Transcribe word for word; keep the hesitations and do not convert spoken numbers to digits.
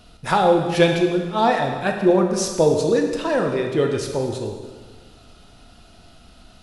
Now, gentlemen, I am at your disposal, entirely at your disposal.